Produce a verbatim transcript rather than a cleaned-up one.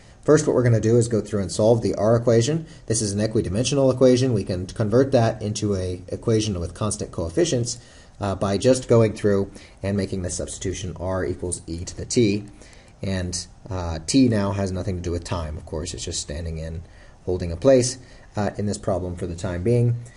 First, what we're going to do is go through and solve the R equation. This is an equidimensional equation. We can convert that into an equation with constant coefficients uh, by just going through and making the substitution R equals e to the t. And uh, t now has nothing to do with time, of course. It's just standing in, holding a place uh, in this problem for the time being.